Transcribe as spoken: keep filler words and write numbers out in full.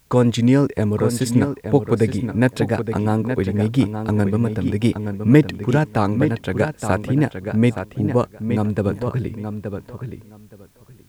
ꯀꯣꯟꯖꯤꯅꯤꯌꯦꯜ ꯑꯦꯃꯣꯔꯣꯁꯤꯁꯅ ꯄꯣꯛꯄꯗꯒꯤ ꯅꯠꯇ꯭ꯔꯒ ꯑꯉꯥꯡ ꯑꯣꯏꯔꯤꯉꯩꯒꯤ ꯑꯉꯟꯕ ꯃꯇꯝꯗꯒꯤ ꯃꯤꯠ ꯄꯨꯔꯥ ꯇꯥꯡꯕ ꯅꯠꯇ꯭ꯔꯒ ꯁꯥꯊꯤꯅ ꯃꯤꯠ ꯎꯕ ꯉꯝꯗꯕ ꯊꯣꯛꯍꯜꯂꯤ꯫